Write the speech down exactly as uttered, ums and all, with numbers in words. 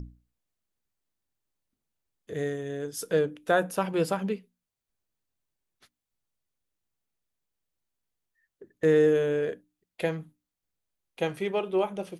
آه، س- آه، بتاعت صاحبي يا صاحبي. آه، كان كان في برضو واحدة في